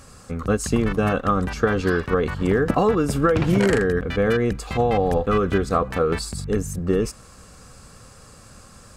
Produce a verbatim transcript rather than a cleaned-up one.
Let's see if that um, treasure right here. Oh, it's right here. A very tall villager's outpost. Is this?